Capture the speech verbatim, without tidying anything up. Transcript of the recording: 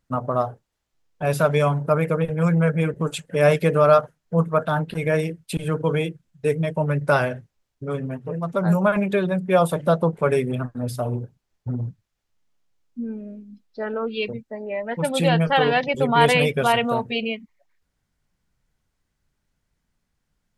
ना पड़ा। ऐसा भी हम कभी कभी न्यूज में भी कुछ ए आई के द्वारा ऊट पटांग की गई चीजों को भी देखने को मिलता है न्यूज में। तो मतलब ह्यूमन इंटेलिजेंस की आवश्यकता तो पड़ेगी हमेशा ही। हम्म, हम्म चलो ये तो भी सही है। वैसे उस मुझे चीज में अच्छा तो लगा कि रिप्लेस तुम्हारे इस नहीं कर बारे में सकता। ओपिनियन